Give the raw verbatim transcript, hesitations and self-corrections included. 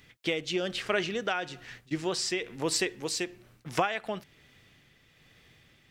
que é de antifragilidade, de você, você, você vai acontecer